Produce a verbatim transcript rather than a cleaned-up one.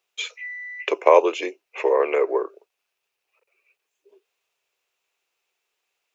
topology for our network.